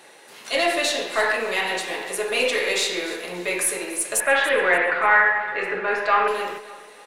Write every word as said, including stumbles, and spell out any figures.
Inefficient parking management is a major issue in big cities, especially where the car is the most dominant